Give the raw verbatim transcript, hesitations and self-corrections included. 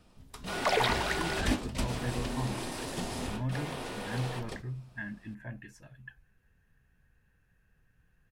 Because they were found murder, manslaughter, and infanticide.